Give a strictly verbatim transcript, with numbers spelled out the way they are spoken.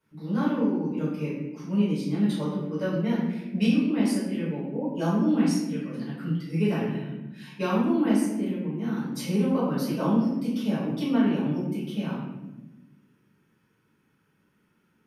문화로 이렇게 구분이 되시냐면 저도 보다 보면 미국 레시피를 보고 영국 레시피를 보잖아요. 그럼 되게 달라요. 영국 레시피를 보면 재료가 벌써 영국 특혜예요. 웃긴 말로 영국 특혜예요.